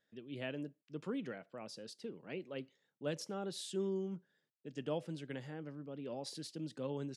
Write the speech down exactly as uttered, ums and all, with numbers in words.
that we had in the, the pre-draft process too, right? Like, let's not assume that the Dolphins are going to have everybody all systems go in the